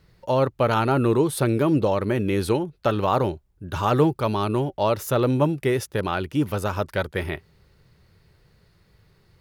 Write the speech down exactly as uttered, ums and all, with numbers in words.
اور پرانانورو سنگم دور میں نیزوں، تلواروں، ڈھالوں، کمانوں اور سلمبم کے استعمال کی وضاحت کرتے ہیں۔